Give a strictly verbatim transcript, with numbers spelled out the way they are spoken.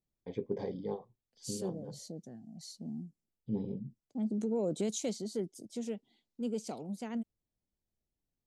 还是不太一样。是的，是的，是。嗯，但是不过我觉得确实是，就是那个小龙虾。